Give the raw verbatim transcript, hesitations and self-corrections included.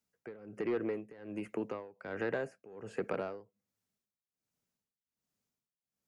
pero anteriormente han disputado carreras por separado.